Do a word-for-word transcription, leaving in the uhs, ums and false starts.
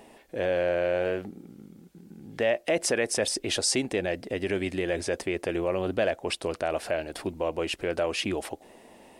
De egyszer-egyszer, és az szintén egy, egy rövid lélegzetvételű valamit, belekóstoltál a felnőtt futballba is, például Siófok.